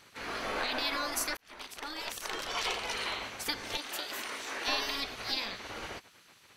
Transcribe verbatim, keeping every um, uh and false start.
I did all the stuff to fix all this, except fake teeth, and yeah.